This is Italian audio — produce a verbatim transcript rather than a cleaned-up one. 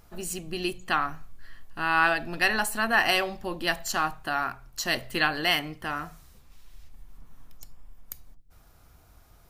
visibilità. Uh, magari la strada è un po' ghiacciata, cioè ti rallenta.